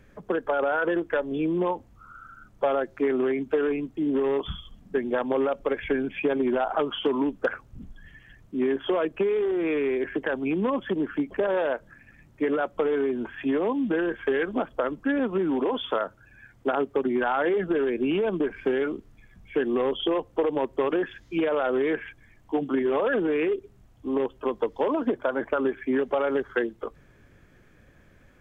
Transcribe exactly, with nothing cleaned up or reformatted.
preparar el camino para que el veinte veintidós tengamos la presencialidad absoluta. Y eso hay que, ese camino significa que la prevención debe ser bastante rigurosa. Las autoridades deberían de ser celosos promotores y a la vez cumplidores de los protocolos que están establecidos para el efecto.